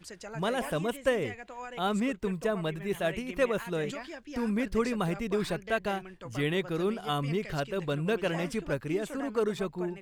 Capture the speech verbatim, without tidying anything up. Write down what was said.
मला समजतंय. आम्ही तुमच्या मदतीसाठी इथे बसलोय. तुम्ही थोडी माहिती देऊ शकता का, जेणेकरून आम्ही खातं बंद करण्याची प्रक्रिया सुरू करू शकू?